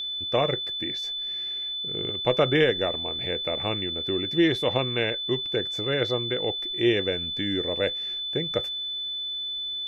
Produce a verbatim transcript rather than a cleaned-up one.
Antarktis. Pata Degerman heter han ju naturligtvis, och han är upptäcktsresande och äventyrare. Tänk att